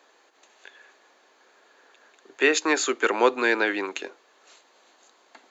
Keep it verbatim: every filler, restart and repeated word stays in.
песни супермодные новинки